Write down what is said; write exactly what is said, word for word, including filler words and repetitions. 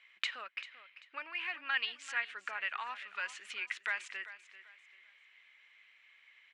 took. When we had money, Cypher got it off of us, as he expressed it.